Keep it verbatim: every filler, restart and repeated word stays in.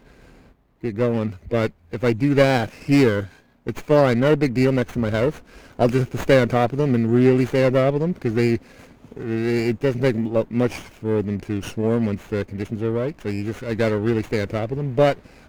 get going. But if I do that here, it's fine. Not a big deal next to my house. I'll just have to stay on top of them and really stay on top of them because they, it doesn't take much for them to swarm once the conditions are right. So you just, I got to really stay on top of them. But